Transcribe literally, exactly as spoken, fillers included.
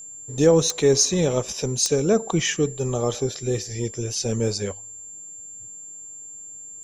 Ddiɣ uskasi ɣef temsal akk icudden ɣer tutlayt deg yidles amaziɣ.